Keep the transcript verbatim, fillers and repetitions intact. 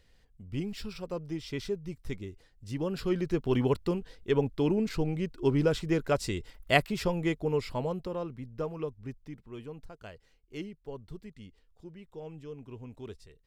বিংশ শতাব্দীর শেষের দিক থেকে, জীবনশৈলীতে পরিবর্তন এবং তরুণ সঙ্গীত অভিলাষীদের কাছে একই সঙ্গে কোনও সমান্তরাল বিদ্যামূলক বৃত্তির প্রয়োজন থাকায়, এই পদ্ধতিটি খুবই কম জন গ্রহণ করেছে।